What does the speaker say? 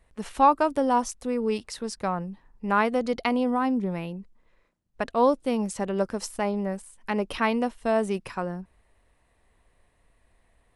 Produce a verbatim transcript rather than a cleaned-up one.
The fog of the last three weeks was gone, neither did any rime remain, but all things had a look of sameness and a kind of furzy colour.